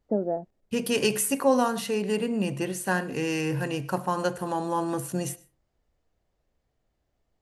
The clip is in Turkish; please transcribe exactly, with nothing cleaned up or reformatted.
tabii. Peki eksik olan şeylerin nedir? Sen e, hani kafanda tamamlanmasını